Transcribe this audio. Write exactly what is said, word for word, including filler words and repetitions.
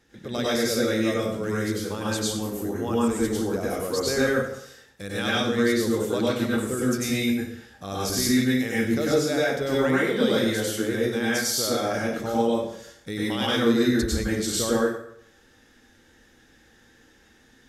But like, like I said, I gave out the Braves at minus one forty-one. Things worked out for us there. And now the Braves go for lucky number thirteen uh, this evening. And because of that uh, rain delay yesterday, the Nats uh, had to call up a minor leaguer to make the start.